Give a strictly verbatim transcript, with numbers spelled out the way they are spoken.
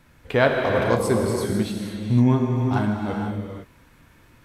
aber trotzdem ist es für mich nur ein